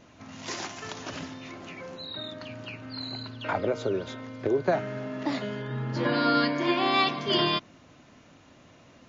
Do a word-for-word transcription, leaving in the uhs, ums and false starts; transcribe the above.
Abrazo de oso. ¿Te gusta? Yo te quiero.